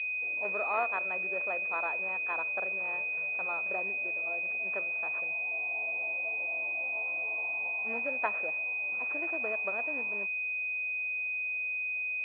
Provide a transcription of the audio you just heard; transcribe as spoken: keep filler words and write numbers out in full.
overall karena juga selain suaranya, karakternya, sama brand gitu kalau in terms of fashion. Mungkin tas ya. Actually saya banyak banget yang nyimpen